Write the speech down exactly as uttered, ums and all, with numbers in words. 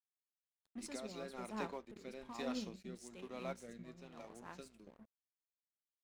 Ikasleen arteko diferentzia soziokulturalak gainditzen laguntzen du.